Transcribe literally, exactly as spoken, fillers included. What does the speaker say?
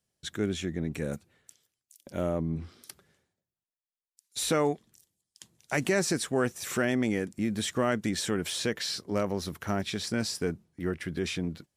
as good as you're going to get. Um, so I guess it's worth framing it. You described these sort of six levels of consciousness that your tradition